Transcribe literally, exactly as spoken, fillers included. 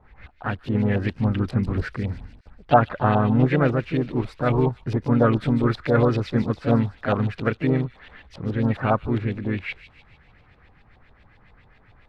a tím je Zikmund Lucemburský. Tak a můžeme začít u vztahu Zikmunda Lucemburského se svým otcem Karlem čtvrtým. Samozřejmě chápu, že když